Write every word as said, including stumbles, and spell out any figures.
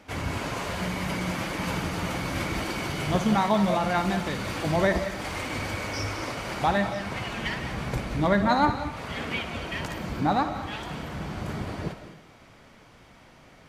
No es una góndola realmente, como ves. ¿Vale? ¿No ves nada? ¿Nada?